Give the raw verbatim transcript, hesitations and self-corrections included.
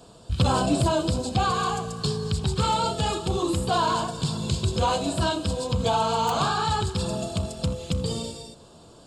Radio Santuga, ao teu custa, Radio Santuga.